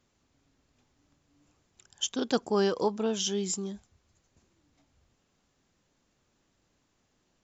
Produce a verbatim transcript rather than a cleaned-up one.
что такое образ жизни